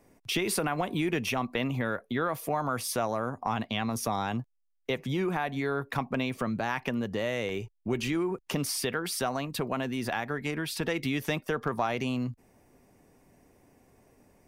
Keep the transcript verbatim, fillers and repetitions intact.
Jason, I want you to jump in here. You're a former seller on Amazon. If you had your company from back in the day, would you consider selling to one of these aggregators today? Do you think they're providing